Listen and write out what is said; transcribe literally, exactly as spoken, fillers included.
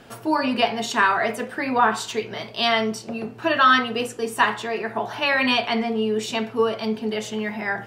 before you get in the shower. It's a pre-wash treatment, and you put it on, you basically saturate your whole hair in it, and then you shampoo it and condition your hair